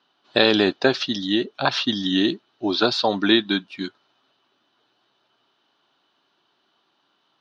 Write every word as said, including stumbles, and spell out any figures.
Elle est affiliée affiliée aux Assemblées de Dieu.